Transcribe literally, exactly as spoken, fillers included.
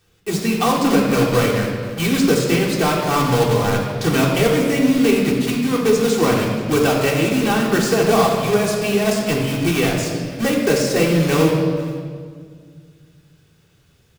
It's the ultimate no-brainer. Use the Stamps dot com mobile app to mail everything you need to keep your business running with up to eighty-nine percent off U S P S and U P S. Make the same no